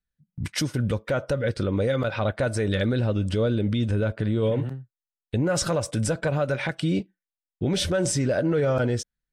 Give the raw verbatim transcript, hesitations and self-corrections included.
بتشوف البلوكات تبعته لما يعمل حركات زي اللي عملها ضد جوال امبيد هذاك اليوم. الناس خلاص تتذكر هذا الحكي ومش منسي لأنه يانس